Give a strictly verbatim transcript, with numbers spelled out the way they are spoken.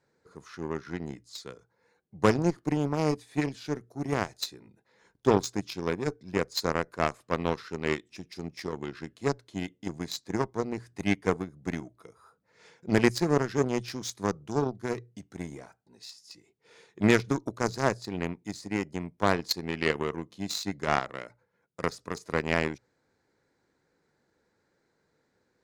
Ехавшего жениться. Больных принимает фельдшер Курятин. Толстый человек лет сорока в поношенной чечунчевой жакетке и в истрепанных триковых брюках. На лице выражение чувства долга и приятности. Между указательным и средним пальцами левой руки сигара, распространяющая